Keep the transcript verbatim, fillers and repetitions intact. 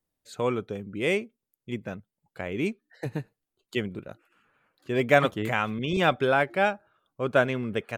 σε όλο το N B A ήταν ο Καϊρή και Kevin Durant. Και δεν κάνω okay. καμία πλάκα όταν ήμουν